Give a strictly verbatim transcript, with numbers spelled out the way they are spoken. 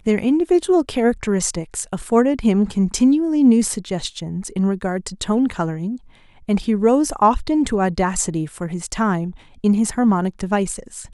Their individual characteristics afforded him continually new suggestions in regard to tone coloring, and he rose often to audacity for his time in his harmonic devices.